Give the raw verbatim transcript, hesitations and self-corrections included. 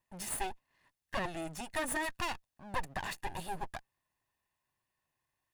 جسے کلیجی کا ذائقہ برداشت نہیں ہوتا۔